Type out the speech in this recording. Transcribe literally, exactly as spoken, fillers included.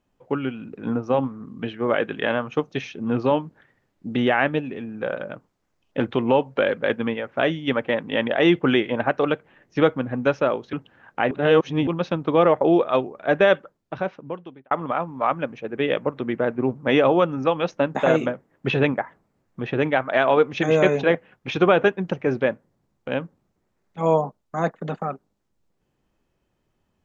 كل ال- النظام مش بيبقى عدل. يعني انا ما شفتش نظام بيعامل ال- الطلاب ب- بأدمية في اي مكان، يعني اي كليه. يعني حتى اقول لك سيبك من هندسه او سيبك، عادي يقول مثلا تجاره وحقوق او اداب، اخف برضه بيتعاملوا معاهم معامله مش ادبيه، برضه بيبهدلوهم. ما هي هو النظام يا اسطى، ده انت حقيقي. ما مش هتنجح، مش هتنجح يعني، أو مش مش ايوه كده، مش ايوه. هتنجح، مش هتبقى انت الكسبان، فاهم؟ اه معاك في ده فعلا.